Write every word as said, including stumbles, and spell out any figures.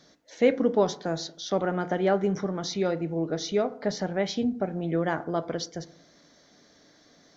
Fer propostes sobre material d'informació i divulgació que serveixin per millorar la prestació